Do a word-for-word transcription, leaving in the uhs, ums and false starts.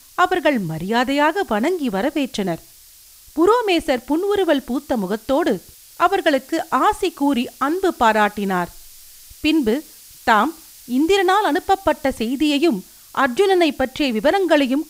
அவர்கள் மரியாதையாக வணங்கி வரவேற்றனர். புரோமேசர் புன்முறுவல் பூத்த முகத்தோடு அவர்களுக்கு ஆசி கூறி அன்பு பாராட்டினார். பின்பு தாம் இந்திரனால் அனுப்பப்பட்ட செய்தியையும் அர்ஜுனனை பற்றிய விவரங்களையும்